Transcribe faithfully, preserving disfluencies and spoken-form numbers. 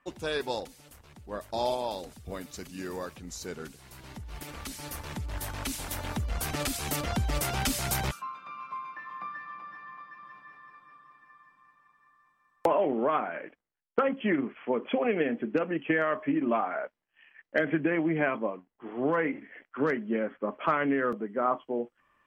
table, where all points of view are considered. All right. Thank you for tuning in to W K R P Live. And today we have a great, great guest, a pioneer of the gospel,